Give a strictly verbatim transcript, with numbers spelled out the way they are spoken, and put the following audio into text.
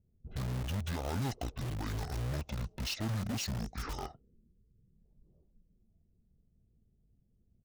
بوجود علاقة بين أنماط الاتصال وسلوكها.